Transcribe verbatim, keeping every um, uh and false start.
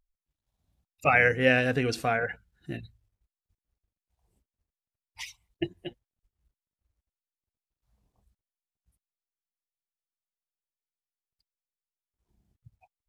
Fire. Yeah, I think it was fire. Yeah.